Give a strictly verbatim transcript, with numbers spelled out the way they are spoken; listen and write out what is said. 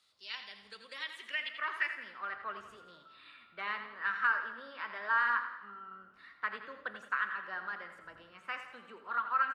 Ya, dan mudah-mudahan segera diproses nih oleh polisi nih. Dan uh, hal ini adalah um, tadi tuh penistaan agama dan sebagainya. Saya setuju, orang-orang